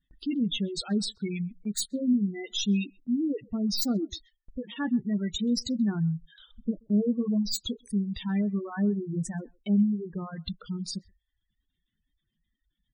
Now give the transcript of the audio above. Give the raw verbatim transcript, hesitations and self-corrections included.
Kitty chose ice cream, explaining that she knew it by sight, but hadn't never tasted none, but all the rest took the entire variety without any regard to consequence.